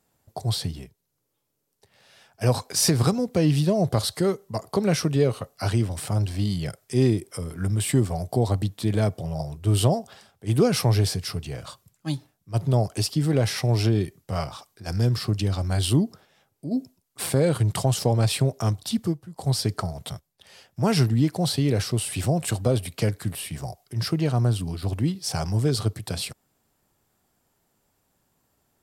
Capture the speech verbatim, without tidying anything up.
conseillé. Alors, c'est vraiment pas évident parce que, bah, comme la chaudière arrive en fin de vie et euh, le monsieur va encore habiter là pendant deux ans, bah, il doit changer cette chaudière. Oui. Maintenant, est-ce qu'il veut la changer par la même chaudière à mazout ou faire une transformation un petit peu plus conséquente? Moi, je lui ai conseillé la chose suivante sur base du calcul suivant. Une chaudière à mazout, aujourd'hui, ça a mauvaise réputation.